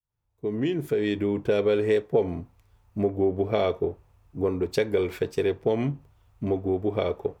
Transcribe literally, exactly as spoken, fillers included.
ko min fawi dow tabal he pom mo gobu haako gondo caggal feccere pom mo gobu haako